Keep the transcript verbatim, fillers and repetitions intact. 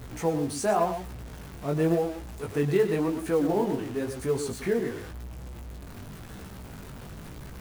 control themselves, uh, they won't, if they did, they wouldn't feel lonely, they'd feel superior.